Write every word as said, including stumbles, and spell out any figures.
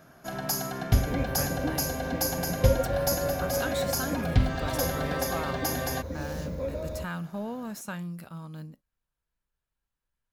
Very friendly. I've actually sang in Glastonbury as well. Um, at the town hall, I sang on an